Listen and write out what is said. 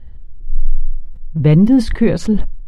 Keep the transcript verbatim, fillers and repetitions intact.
Vanvidskørsel